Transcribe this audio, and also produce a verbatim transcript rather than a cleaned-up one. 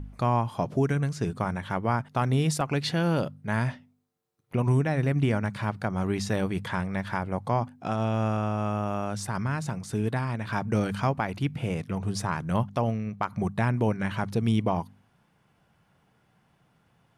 ก็ขอพูดเรื่องหนังสือก่อนนะครับว่าตอนนี้ Stock Lecture นะลงทุนได้ในเล่มเดียวนะครับกลับมารีเซลอีกครั้งนะครับแล้วก็สามารถสั่งซื้อได้นะครับโดยเข้าไปที่เพจลงทุนศาสตร์เนาะตรงปักหมุดด้านบนนะครับจะมีบอก